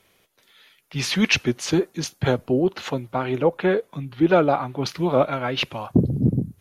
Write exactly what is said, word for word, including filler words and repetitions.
Die Südspitze ist per Boot von Bariloche und Villa la Angostura erreichbar.